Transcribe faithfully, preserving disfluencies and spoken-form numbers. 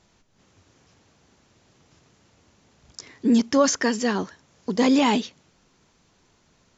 Не то сказал, удаляй!